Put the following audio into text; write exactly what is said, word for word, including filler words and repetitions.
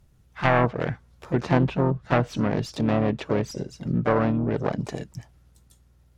However, potential customers demanded choices and Boeing relented.